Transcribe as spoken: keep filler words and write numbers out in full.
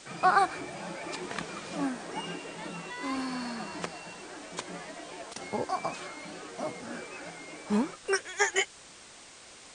아, 어? 어?